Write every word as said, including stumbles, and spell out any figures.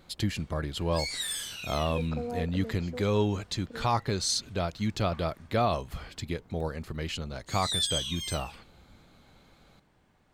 Constitution Party as well. Um, and you can go to caucus dot utah dot gov to get more information on that, caucus dot utah.